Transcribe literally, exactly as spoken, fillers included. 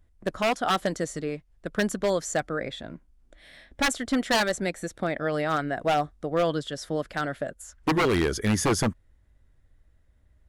The call to authenticity, the principle of separation. Pastor Tim Travis makes this point early on that, well, the world is just full of counterfeits. It really is. And he says something